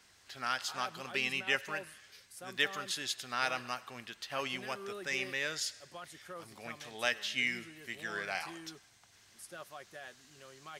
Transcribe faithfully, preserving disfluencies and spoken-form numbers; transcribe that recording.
Tonight's not going to be any different. The difference is tonight I'm not going to tell you what the theme is. I'm going to let you figure it out. Stuff like that, you know, you might